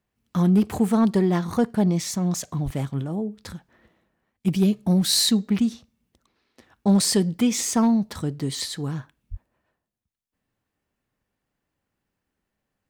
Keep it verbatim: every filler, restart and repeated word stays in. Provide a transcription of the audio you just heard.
en éprouvant de la reconnaissance envers l'autre, eh bien, on s'oublie, on se décentre de soi.